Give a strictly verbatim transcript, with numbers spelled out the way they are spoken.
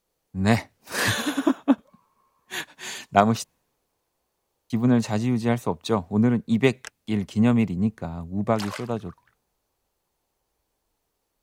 네. 남으시 기분을 좌지우지할 수 없죠. 오늘은 이백 일 기념일이니까 우박이 쏟아졌고